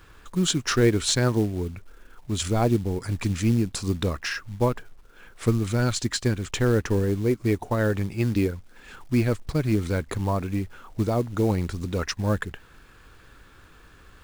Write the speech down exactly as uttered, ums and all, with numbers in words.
exclusive trade of sandalwood was valuable and convenient to the Dutch, but from the vast extent of territory lately acquired in India, we have plenty of that commodity without going to the Dutch market.